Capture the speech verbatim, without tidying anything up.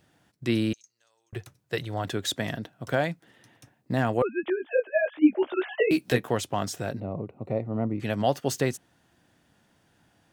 the node that you want to expand, okay? Now, what does it do? It says S equals to the state that corresponds to that node, okay? Remember, you can have multiple states.